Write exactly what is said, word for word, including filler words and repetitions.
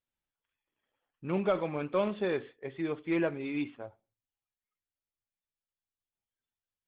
Nunca como entonces he sido fiel a mi divisa.